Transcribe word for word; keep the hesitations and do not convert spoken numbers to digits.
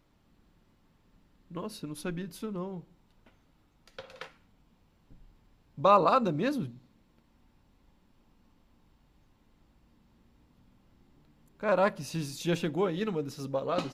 Nossa, eu não sabia disso não. Balada mesmo? Caraca, você já chegou aí numa dessas baladas?